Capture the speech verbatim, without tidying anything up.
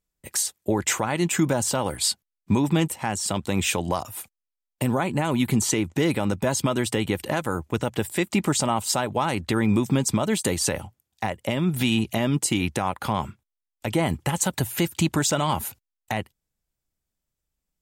or tried and true bestsellers, Movement has something she'll love. And right now you can save big on the best Mother's Day gift ever with up to fifty percent off site-wide during Movement's Mother's Day sale at M V M T dot com. Again, that's up to fifty percent off at